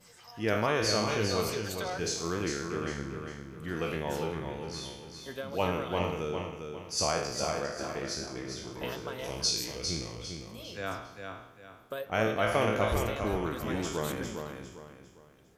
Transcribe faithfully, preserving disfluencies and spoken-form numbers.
Yeah, my assumption was, was this earlier during you're living all over all this. One one of the one of the sides of that record basically was recorded in one city, but who knows? Who knows? Yeah, yeah, yeah. But I I found a couple of cool reviews, Ryan.